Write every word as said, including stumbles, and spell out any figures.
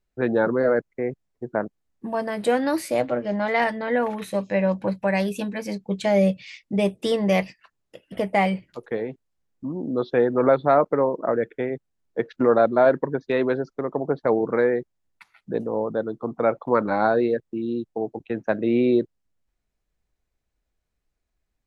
enseñarme a ver qué, qué tal. Bueno, yo no sé porque no la, no lo uso, pero pues por ahí siempre se escucha de, de Tinder. ¿Qué tal? Ok. Mm, No sé, no la he usado, pero habría que explorarla a ver, porque sí hay veces que uno como que se aburre de, de no, de no encontrar como a nadie, así, como con quien salir.